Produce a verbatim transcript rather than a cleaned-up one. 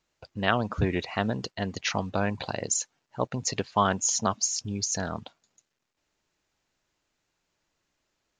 now included Hammond and the trombone players, helping to define Snuff's new sound.